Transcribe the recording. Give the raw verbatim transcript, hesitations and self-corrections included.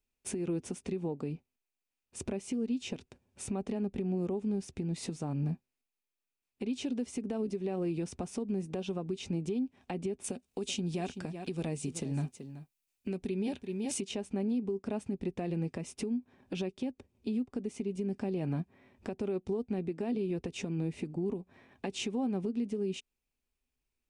ассоциируется с тревогой?» — спросил Ричард, смотря на прямую ровную спину Сюзанны. Ричарда всегда удивляла ее способность даже в обычный день одеться очень ярко, очень ярко и выразительно. И выразительно. Например, Например, сейчас на ней был красный приталенный костюм, жакет и юбка до середины колена, которые плотно обегали ее точенную фигуру, отчего она выглядела еще